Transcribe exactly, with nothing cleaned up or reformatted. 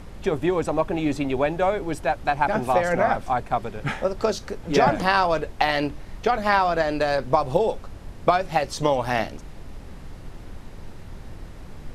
To viewers, I'm not going to use innuendo. It was that that happened no, last fair night. Enough. I covered it. Well, because John yeah. Howard and John Howard and uh, Bob Hawke both had small hands.